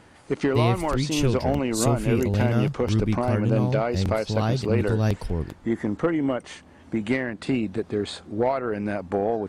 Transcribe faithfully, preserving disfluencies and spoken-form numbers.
If your lawnmower seems to only run Sophie, every Elena, time you push Ruby the prime Cardinal, and then dies and five Clyde seconds later, you can pretty much be guaranteed that there's water in that bowl.